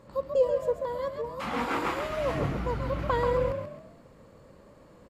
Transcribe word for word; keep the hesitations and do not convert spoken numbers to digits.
เขาเปลี่ยนสตาร์ทรถแล้วแต่เขาปัง